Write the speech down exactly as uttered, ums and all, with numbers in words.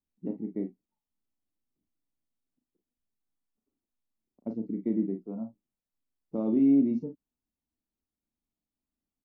या क्रिकेट? अच्छा, क्रिकेट ही देखते हो ना? तो अभी रिसेंट